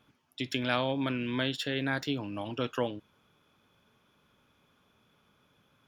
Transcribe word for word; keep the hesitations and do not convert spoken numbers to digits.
จริง ๆ แล้วมันไม่ใช่หน้าที่ของน้องโดยตรง